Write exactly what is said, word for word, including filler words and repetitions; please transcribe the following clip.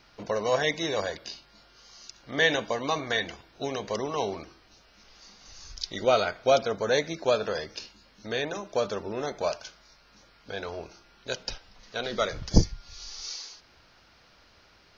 por dos equis, dos equis. Menos por más, menos. uno por uno, uno. Igual a cuatro por equis, cuatro equis. Menos cuatro por uno, cuatro. Menos uno. Ya está. Ya no hay paréntesis.